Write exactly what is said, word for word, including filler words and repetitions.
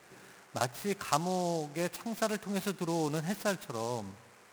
마치 감옥의 창살을 통해서 들어오는 햇살처럼